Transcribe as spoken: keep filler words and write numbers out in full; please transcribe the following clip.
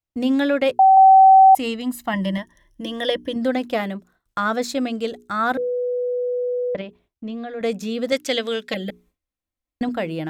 നിങ്ങളുടെ സേവിംഗ്സ് ഫണ്ടിന് നിങ്ങളെ പിന്തുണയ്ക്കാനും ആവശ്യമെങ്കിൽ ആറ് വരെ നിങ്ങളുടെ ജീവിതച്ചെലവുകൾക്കെല്ലാം കഴിയണം.